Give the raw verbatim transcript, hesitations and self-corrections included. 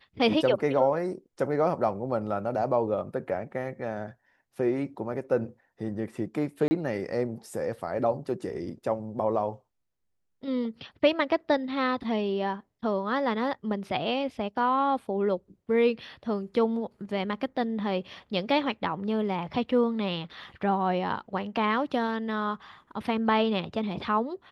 Thì Thì thí dụ trong cái như gói trong cái gói hợp đồng của mình là nó đã bao gồm tất cả các à, phí của marketing, thì thì cái phí này em sẽ phải đóng cho chị trong bao lâu? ừ, phí marketing ha, thì à, thường á là nó mình sẽ sẽ có phụ lục riêng. Thường chung về marketing thì những cái hoạt động như là khai trương nè, rồi à, quảng cáo trên à, fanpage nè, trên hệ thống,